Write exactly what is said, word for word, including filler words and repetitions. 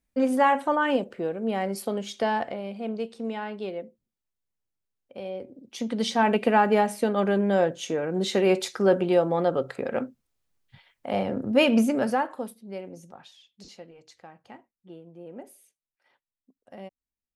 Analizler falan yapıyorum. Yani sonuçta, eee, hem de kimyagerim. Eee, çünkü dışarıdaki radyasyon oranını ölçüyorum. Dışarıya çıkılabiliyor mu ona bakıyorum. Eee, ve bizim özel kostümlerimiz var dışarıya çıkarken giyindiğimiz.